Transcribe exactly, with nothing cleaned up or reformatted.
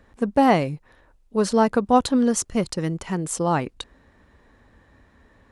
The bay was like a bottomless pit of intense light.